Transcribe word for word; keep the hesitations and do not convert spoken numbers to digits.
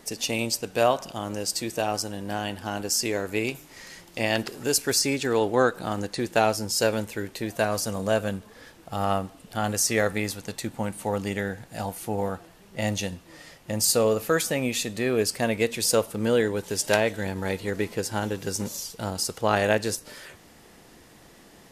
to change the belt on this two thousand nine Honda C R V, and this procedure will work on the two thousand seven through two thousand eleven uh, Honda C R Vs with the two point four liter L four engine. And so the first thing you should do is kind of get yourself familiar with this diagram right here, because Honda doesn't uh, supply it. I just